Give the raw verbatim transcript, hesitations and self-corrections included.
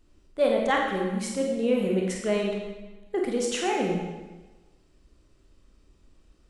Then a duckling who stood near him exclaimed, "Look at his train!"